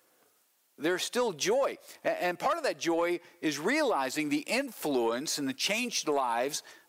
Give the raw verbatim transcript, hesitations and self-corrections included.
There's still joy. And part of that joy is realizing the influence and the changed lives